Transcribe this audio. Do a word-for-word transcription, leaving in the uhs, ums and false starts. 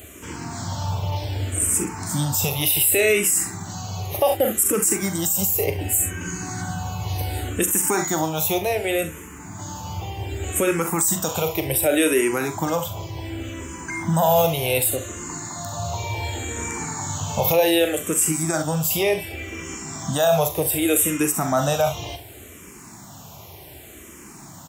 Seguinte, dieciséis. Oh, vamos a conseguir dieciséis. Este fue el que evolucioné, miren. Fue el mejorcito, creo que me salió de variocolor. No, ni eso. Ojalá ya hayamos conseguido algún cien. Ya hemos conseguido cien de esta manera.